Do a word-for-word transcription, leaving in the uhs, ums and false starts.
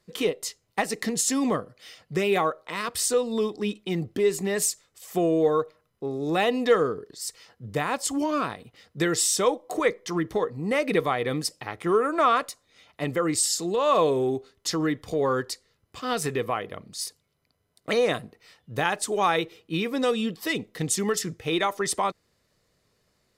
Kit, as a consumer, they are absolutely in business for lenders. That's why they're so quick to report negative items, accurate or not, and very slow to report positive items. And that's why, even though you'd think consumers who paid off responsibility